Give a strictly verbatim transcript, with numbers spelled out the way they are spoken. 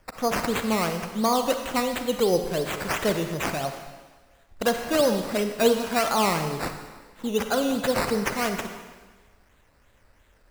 Crossed his mind, Margaret clung to the doorpost to steady herself. But a film came over her eyes. He was only just in time to